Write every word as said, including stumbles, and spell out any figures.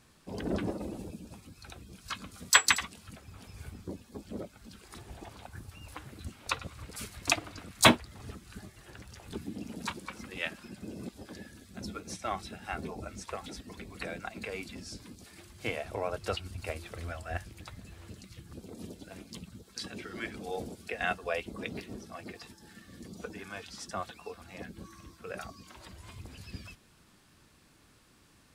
Starter handle and starter sprocket will go, and that engages here, or rather doesn't engage very well there. So just had to remove it all, get out of the way quick so I could put the emergency starter cord on here and pull it up.